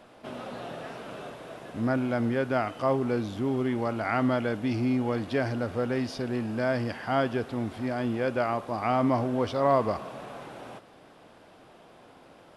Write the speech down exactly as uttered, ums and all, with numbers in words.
من لم يدع قول الزور والعمل به والجهل فليس لله حاجة في أن يدع طعامه وشرابه.